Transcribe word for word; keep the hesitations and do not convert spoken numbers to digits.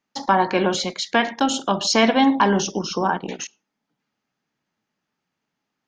para que los expertos observen a los usuarios.